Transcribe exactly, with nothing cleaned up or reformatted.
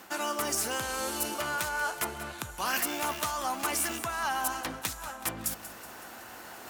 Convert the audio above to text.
Қаралайсың ба, бағыңа баламайсың ба?